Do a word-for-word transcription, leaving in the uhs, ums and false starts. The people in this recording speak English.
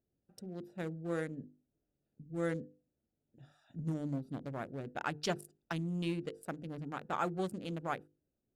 towards her weren't weren't normal's not the right word, but I just I knew that something wasn't right, but I wasn't in the right